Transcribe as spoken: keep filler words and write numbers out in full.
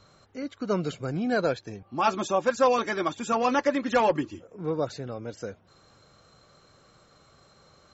هیچ کدام دشمنی نداشتیم. ما از مسافر سوال کردیم، از تو سوال نکردیم که جواب میدی. ببخشید آمر صاحب.